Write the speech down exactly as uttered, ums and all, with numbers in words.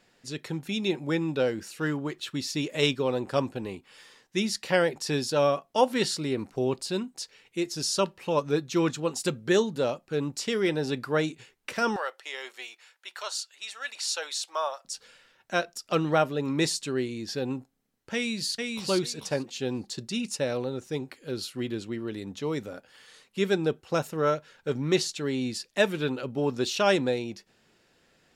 It's a convenient window through which we see Aegon and company. These characters are obviously important. It's a subplot that George wants to build up, and Tyrion has a great camera P O V because he's really so smart at unravelling mysteries and pays, pays close attention to detail, and I think as readers we really enjoy that. Given the plethora of mysteries evident aboard the Shy Maid,